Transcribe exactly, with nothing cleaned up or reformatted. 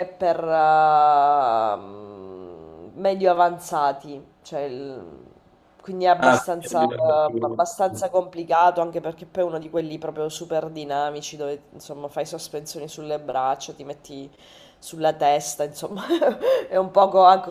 per uh, medio avanzati, cioè il- quindi è Ah, sì, abbastanza, abbastanza complicato, anche perché poi è uno di quelli proprio super dinamici dove insomma fai sospensioni sulle braccia, ti metti sulla testa, insomma è un poco anche